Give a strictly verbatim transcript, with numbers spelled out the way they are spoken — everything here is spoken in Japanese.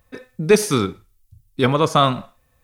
です。山田さん